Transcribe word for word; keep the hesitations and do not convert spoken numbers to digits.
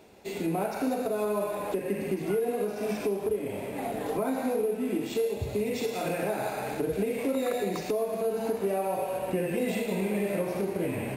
Klimatska naprava ter tipizirano gasilsko opremo. Vanj smo vgradili še obstoječi agregat, reflektorje in stolp za razsvetljavo ter dve že omenjene evropske opreme.